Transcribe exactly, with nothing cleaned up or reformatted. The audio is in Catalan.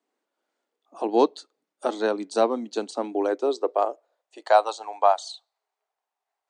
El vot es realitzava mitjançant boletes de pa ficades en un vas.